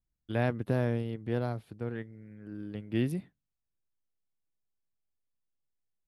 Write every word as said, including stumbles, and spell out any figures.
اللاعب بتاعي بيلعب في الدوري الإنج- الإنجليزي.